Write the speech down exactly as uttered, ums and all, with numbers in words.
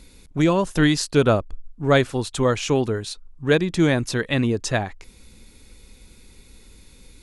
We all three stood up, rifles to our shoulders, ready to answer any attack.